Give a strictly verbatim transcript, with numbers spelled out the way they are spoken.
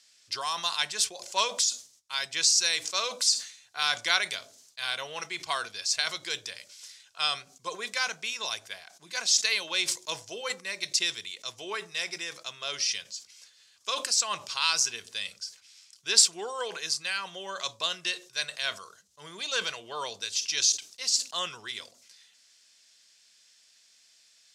drama. I just want, folks, I just say, folks, I've got to go. I don't want to be part of this. Have a good day. Um, but we've got to be like that. We've got to stay away from, avoid negativity, avoid negative emotions. Focus on positive things. This world is now more abundant than ever. I mean, we live in a world that's just, it's unreal.